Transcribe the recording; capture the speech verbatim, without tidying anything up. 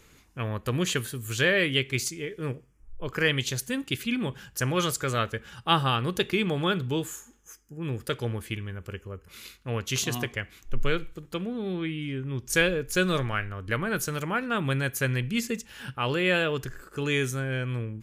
О, тому що вже якісь, ну, окремі частинки фільму, це можна сказати, ага, ну такий момент був ну, в такому фільмі, наприклад. О, чи щось ага. таке. Тобто, тому і, ну, це, це нормально. Для мене це нормально, мене це не бісить, але от коли, ну,